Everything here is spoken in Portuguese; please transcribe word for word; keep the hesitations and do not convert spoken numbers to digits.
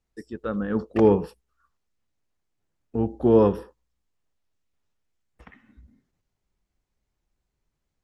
Aqui também, o Corvo. O Corvo.